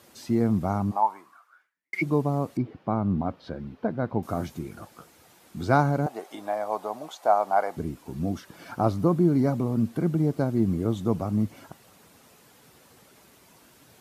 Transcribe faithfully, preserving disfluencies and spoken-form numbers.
Siem vám novinu. Dirigoval ich pán Macen, tak ako každý rok. V záhrade iného domu stál na rebríku muž a zdobil jabloň trblietavými ozdobami